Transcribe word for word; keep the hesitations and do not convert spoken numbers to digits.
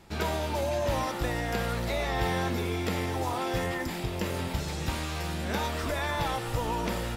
no more than anyone. I cry for